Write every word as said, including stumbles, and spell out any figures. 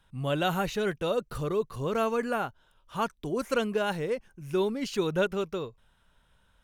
मला हा शर्ट खरोखर आवडला. हा तोच रंग आहे जो मी शोधत होतो.